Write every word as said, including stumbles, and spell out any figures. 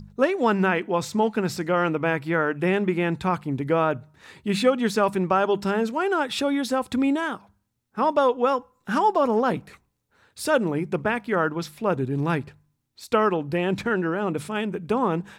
Late one night, while smoking a cigar in the backyard, Dan began talking to God. You showed yourself in Bible times. Why not show yourself to me now? How about, well, how about a light? Suddenly, the backyard was flooded in light. Startled, Dan turned around to find that Dawn